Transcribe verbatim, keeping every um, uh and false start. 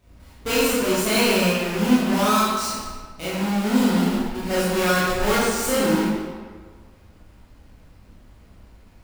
basically saying we want and we need, because we are a divorced city,